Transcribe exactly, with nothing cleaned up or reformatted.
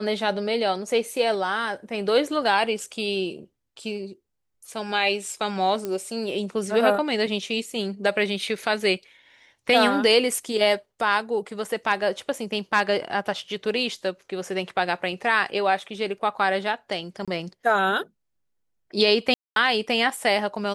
planejado melhor. Não sei se é lá, tem dois lugares que, que são mais famosos, assim. Inclusive, eu Aham. recomendo a gente ir, sim. Dá pra gente fazer. Tem um Tá. deles que é pago, que você paga, tipo assim, tem paga a taxa de turista, porque você tem que pagar pra entrar. Eu acho que Jericoacoara já tem também. Tá. E aí tem, ah, e tem a serra, como é